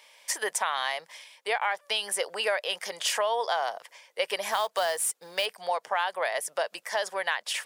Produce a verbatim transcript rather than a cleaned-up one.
of the time, there are things that we are in control of that can help us make more progress. But because we're not